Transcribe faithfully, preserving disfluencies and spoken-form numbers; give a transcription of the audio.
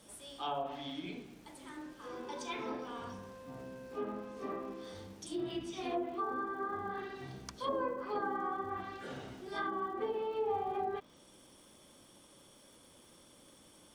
C. A B. A tampon. A general bath. Dites-moi pourquoi la vie est